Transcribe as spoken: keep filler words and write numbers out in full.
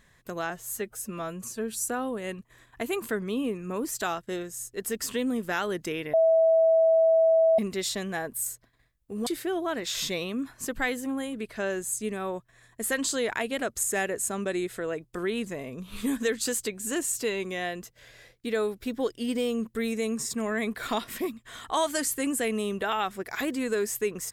the last six months or so. And I think for me, most off, it was, it's extremely validated. Condition that's, you feel a lot of shame, surprisingly, because, you know, essentially I get upset at somebody for like breathing, you know, they're just existing, and, you know, people eating, breathing, snoring, coughing, all of those things I named off, like I do those things